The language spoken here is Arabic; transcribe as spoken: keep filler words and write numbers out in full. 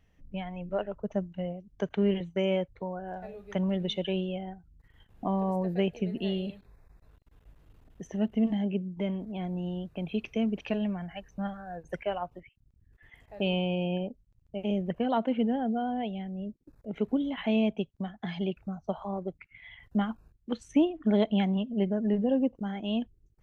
يعني بقرا كتب تطوير الذات حلو والتنمية جدا. البشرية. طب اه وازاي استفدتي منها تبقي. ايه؟ استفدت منها جدا. يعني كان في كتاب بيتكلم عن حاجة اسمها الذكاء العاطفي. حلو. إيه إيه الذكاء العاطفي ده بقى يعني في كل حياتك، مع أهلك، مع صحابك، مع، بصي لغ- يعني لد- لدرجة مع ايه،